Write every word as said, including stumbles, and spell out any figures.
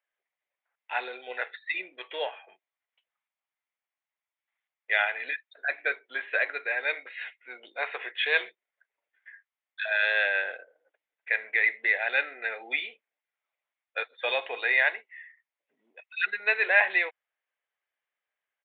على المنافسين بتوعهم. يعني لسه اجدد لسه اجدد اعلان بس للاسف اتشال. آه كان جايب اعلان وي اتصالات ولا ايه يعني، عن النادي الاهلي.